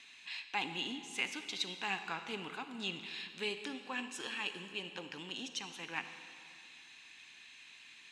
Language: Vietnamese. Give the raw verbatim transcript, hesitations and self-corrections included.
Tại Mỹ sẽ giúp cho chúng ta có thêm một góc nhìn về tương quan giữa hai ứng viên Tổng thống Mỹ trong giai đoạn